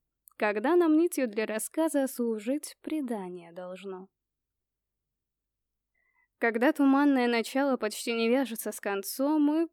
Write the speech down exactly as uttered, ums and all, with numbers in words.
когда нам нитью для рассказа служить предание должно. Когда туманное начало почти не вяжется с концом, и